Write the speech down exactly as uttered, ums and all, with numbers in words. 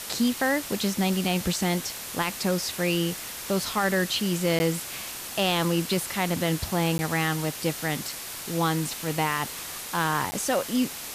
kefir, which is ninety-nine percent lactose-free, those harder cheeses, and we've just kind of been playing around with different ones for that. Uh, so you